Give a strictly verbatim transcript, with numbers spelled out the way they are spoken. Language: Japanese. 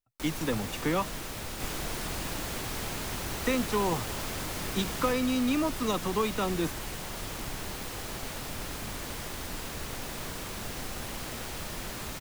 いつでも聞くよ。店長、いっかいに荷物が届いたんです。